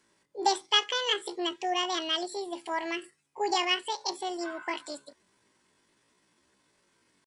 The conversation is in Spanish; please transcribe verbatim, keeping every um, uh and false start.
Destaca en la asignatura de análisis de formas, cuya base es el dibujo artístico.